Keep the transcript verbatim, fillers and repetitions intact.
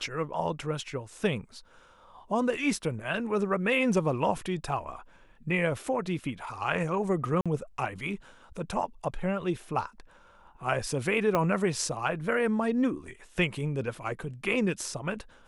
nature of all terrestrial things. On the eastern end were the remains of a lofty tower, near forty feet high, overgrown with ivy, the top apparently flat. I surveyed it on every side very minutely, thinking that if I could gain its summit,